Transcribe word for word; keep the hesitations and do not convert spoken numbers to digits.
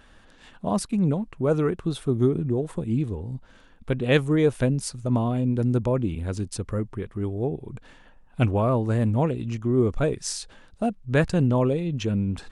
asking not whether it was for good or for evil, but every offence of the mind and the body has its appropriate reward, and while their knowledge grew apace, that better knowledge and